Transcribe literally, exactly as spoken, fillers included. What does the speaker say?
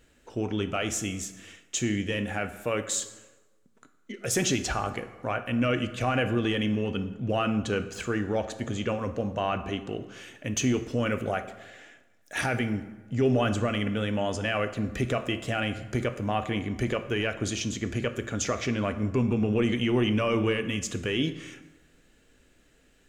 quarterly bases to then have folks essentially target, right? And no, you can't have really any more than one to three rocks because you don't want to bombard people. And to your point of like having your mind's running at a million miles an hour, it can pick up the accounting, it can pick up the marketing, you can pick up the acquisitions, you can pick up the construction, and like boom, boom, boom. What do you, you already know where it needs to be.